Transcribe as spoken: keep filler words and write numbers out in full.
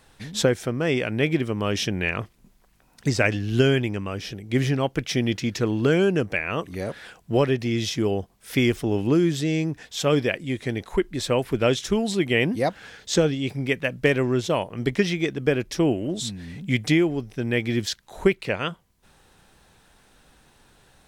Mm. So for me, a negative emotion now is a learning emotion. It gives you an opportunity to learn about yep. what it is you're fearful of losing so that you can equip yourself with those tools again yep. so that you can get that better result. And because you get the better tools, mm. you deal with the negatives quicker